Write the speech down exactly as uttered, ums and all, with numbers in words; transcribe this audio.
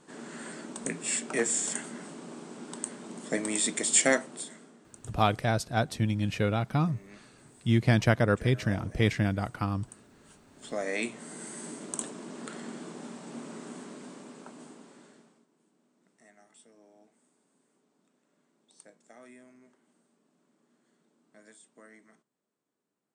which if play music is checked. The podcast at tuning in show dot com. You can check out our Patreon, patreon dot com. Play. And also set volume. Now this is where you